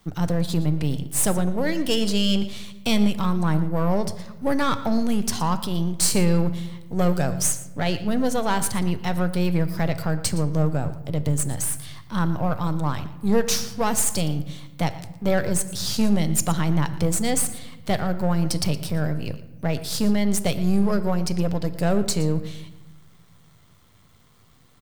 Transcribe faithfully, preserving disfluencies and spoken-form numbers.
from other human beings. So when we're engaging in the online world, we're not only talking to logos, right? When was the last time you ever gave your credit card to a logo at a business um, or online? You're trusting that there is humans behind that business that are going to take care of you, right? Humans that you are going to be able to go to